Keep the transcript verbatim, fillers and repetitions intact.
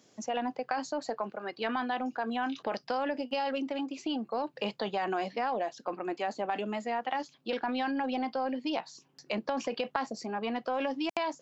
en este caso se comprometió a mandar un camión por todo lo que queda del veinte veinticinco. Esto ya no es de ahora, se comprometió hace varios meses atrás y el camión no viene todos los días. Entonces, ¿qué pasa? Si no viene todos los días,